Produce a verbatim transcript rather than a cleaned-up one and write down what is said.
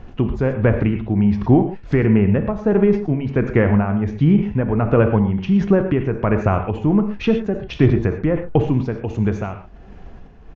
Vstupce ve Frýdku Místku firmy Nepa Service u Místeckého náměstí nebo na telefonním čísle pět set padesát osm šest set čtyřicet pět osm set osmdesát.